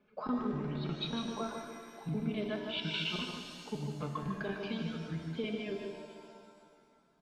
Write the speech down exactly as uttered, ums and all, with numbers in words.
kwamamaza cyangwa kubera ishusho ku butaka bwa Kenya bitemewe